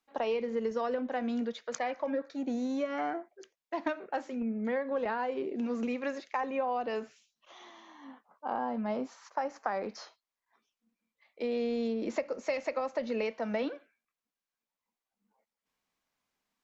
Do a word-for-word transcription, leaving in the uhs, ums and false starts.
pra eles, eles olham pra mim do tipo assim, ai, como eu queria, assim, mergulhar e- nos livros e ficar ali horas. Ai, mas faz parte. E você gosta de ler também?